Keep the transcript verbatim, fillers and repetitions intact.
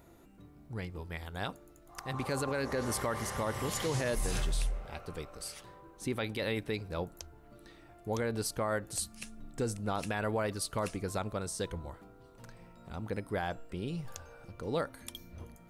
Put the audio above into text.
Rainbow Man out. And because I'm gonna go discard this card, let's go ahead and just activate this. See if I can get anything. Nope. We're gonna discard. This does not matter what I discard because I'm gonna Sycamore. And I'm gonna grab me a Golurk.